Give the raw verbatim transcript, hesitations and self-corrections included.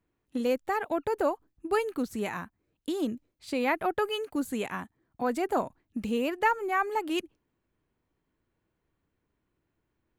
ᱞᱮᱛᱟᱲ ᱚᱴᱚ ᱫᱚ ᱵᱟᱹᱧ ᱠᱩᱥᱤᱭᱟᱜᱼᱟ ᱾ ᱤᱧ ᱥᱮᱭᱟᱨᱰ ᱚᱴᱳᱜᱤᱧ ᱠᱩᱥᱤᱭᱟᱜᱼᱟ ᱚᱡᱮ ᱫᱚ ᱰᱷᱮᱨ ᱫᱟᱢ ᱧᱟᱢ ᱞᱟᱹᱜᱤᱫ